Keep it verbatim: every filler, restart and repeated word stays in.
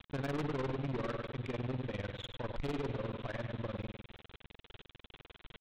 Then I would go to New York and get an advance or pay the loan if I had the money.